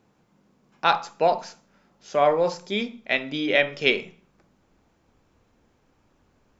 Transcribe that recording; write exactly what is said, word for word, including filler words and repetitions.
Artbox Swarovski and D M K